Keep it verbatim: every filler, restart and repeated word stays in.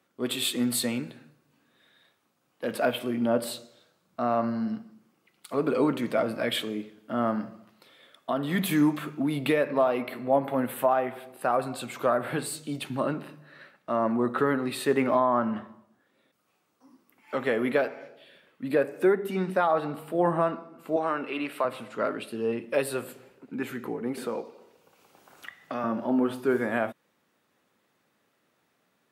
which is insane. That's absolutely nuts. Um, a little bit over two thousand actually. Um, on YouTube, we get like one point five thousand subscribers each month. Um, we're currently sitting on. Okay, we got we got thirteen thousand four hundred eighty-five subscribers today as of this recording. So um, almost thirteen and a half.